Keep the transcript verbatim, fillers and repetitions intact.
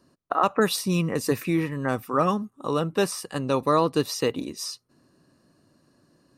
The upper scene is a fusion of Rome, Olympus, and the world of cities.